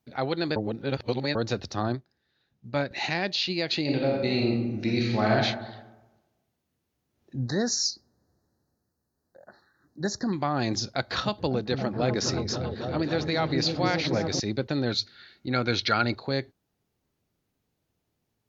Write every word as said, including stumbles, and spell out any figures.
I wouldn't have been wouldn't have put away words at the time, but had she actually ended up being the Flash, this this combines a couple of different legacies. I mean, there's the obvious Flash legacy, but then there's, you know, there's Johnny Quick.